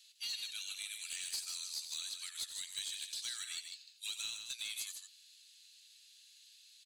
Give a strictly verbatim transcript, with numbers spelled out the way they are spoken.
Inability to enhance thousands of lives by restoring vision and clarity without the need for